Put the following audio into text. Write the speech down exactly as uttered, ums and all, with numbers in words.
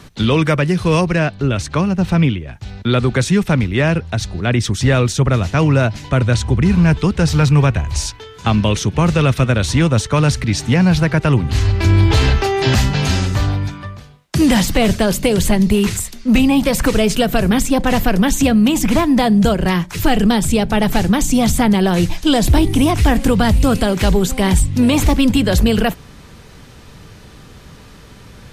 L'Olga Vallejo obre l'Escola de Família. L'educació familiar, escolar i social sobre la taula per descobrir-ne totes les novetats. Amb el suport de la Federació d'Escoles Cristianes de Catalunya. Desperta els teus sentits. Vine i descobreix la farmàcia parafarmàcia més gran d'Andorra. Farmàcia parafarmàcia Sant Eloi, l'espai creat per trobar tot el que busques. Més de vint-i-dos mil ref...